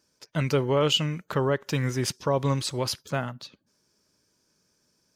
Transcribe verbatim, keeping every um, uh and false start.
and a version correcting these problems was planned.